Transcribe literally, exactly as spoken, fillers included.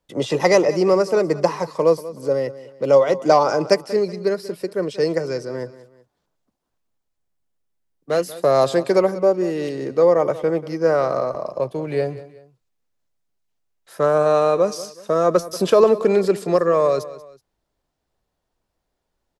مش الحاجة القديمة مثلًا بتضحّك خلاص زمان، لو عِدت لو أنتجت فيلم جديد بنفس الفكرة مش هينجح زي زمان. بس، فعشان كده الواحد بقى بيدوّر على الأفلام الجديدة على طول يعني. فبس، فبس إن شاء الله ممكن ننزل في مرّة